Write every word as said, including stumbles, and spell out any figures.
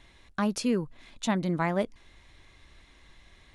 "I too," chimed in Violet.